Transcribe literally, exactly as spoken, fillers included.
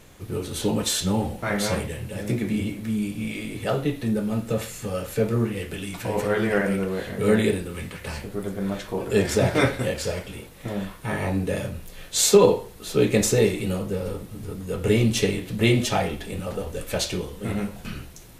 because there's so much snow outside, and I think we we held it in the month of uh, February, I believe. Oh, earlier in the winter. Earlier in the winter time. So it would have been much colder. Exactly, exactly. Yeah. And um, so so you can say, you know, the the, the brain child, brainchild, you know, of the festival. Mm-hmm. You know.